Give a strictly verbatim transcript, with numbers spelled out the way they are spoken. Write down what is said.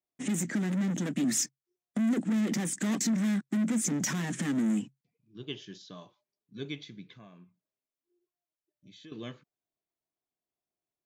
physical and mental abuse. And look where it has gotten her and this entire family. Look at yourself. Look at you become. You should learn from